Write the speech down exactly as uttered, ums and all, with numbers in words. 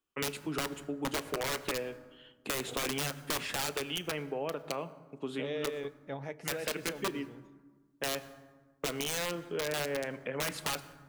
Normalmente, tipo, jogo tipo God of War, que é, que é a historinha fechada ali, vai embora e tal. Inclusive, é, é um hack and slash. É, pra mim é, é, é mais fácil